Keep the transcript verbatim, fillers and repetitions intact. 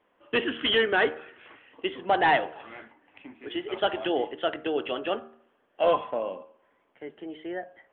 This is for you, mate. This is my nail. Which is, it's like a door. It's like a door, John. John. Oh. Can, can you see that?